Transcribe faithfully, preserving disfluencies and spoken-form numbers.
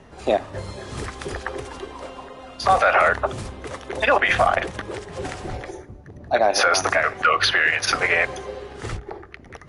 Yeah. It's not that hard. It'll be fine. I got it. Says the guy with no experience in the game.